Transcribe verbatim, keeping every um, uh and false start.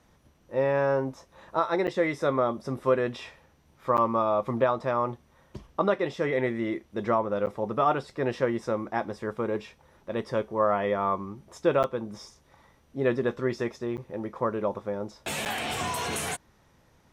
And uh, I'm going to show you some um, some footage from uh, from downtown. I'm not going to show you any of the, the drama that unfolded, but I'm just going to show you some atmosphere footage that I took where I um, stood up and, you know, did a three sixty and recorded all the fans.